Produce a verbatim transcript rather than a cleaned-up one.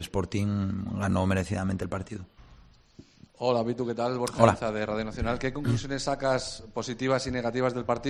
Sporting ganó merecidamente el partido. Hola, Vitu, ¿qué tal? Borja Hola. de Radio Nacional. ¿Qué conclusiones sacas positivas y negativas del partido?